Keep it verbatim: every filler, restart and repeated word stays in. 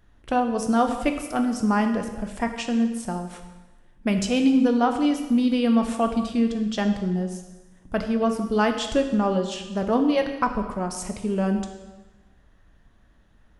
Doyle was now fixed on his mind as perfection itself, maintaining the loveliest medium of fortitude and gentleness, but he was obliged to acknowledge that only at Uppercross had he learned